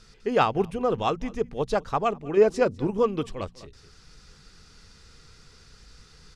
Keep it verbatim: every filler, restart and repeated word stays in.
এই আবর্জনার বালতিতে পচা খাবার পড়ে আছে আর দুর্গন্ধ ছড়াচ্ছে।